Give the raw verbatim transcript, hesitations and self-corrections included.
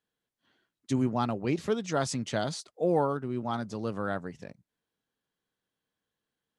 Do we want to wait for the dressing chest, or do we want to deliver everything?